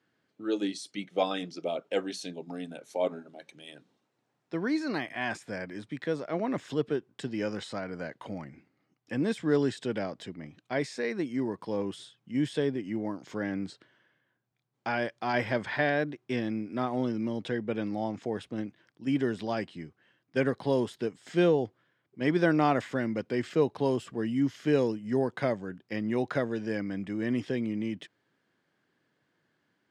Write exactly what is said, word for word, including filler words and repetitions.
really speak volumes about every single Marine that fought under my command. The reason I ask that is because I want to flip it to the other side of that coin. And this really stood out to me. I say that you were close. You say that you weren't friends. I I have had in not only the military, but in law enforcement, leaders like you that are close, that feel, maybe they're not a friend, but they feel close where you feel you're covered and you'll cover them and do anything you need to.